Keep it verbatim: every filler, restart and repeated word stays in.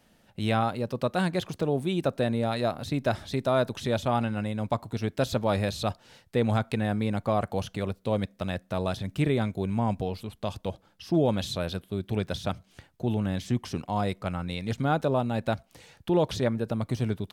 Ja, ja tota, tähän keskusteluun viitaten ja, ja siitä, siitä ajatuksia saaneena, niin on pakko kysyä tässä vaiheessa, Teemu Häkkinen ja Miina Kaarkoski olette toimittaneet tällaisen kirjan kuin Maanpuolustustahto Suomessa, ja se tuli, tuli tässä kuluneen syksyn aikana, niin jos me ajatellaan näitä tuloksia, mitä tämä kyselytutkimus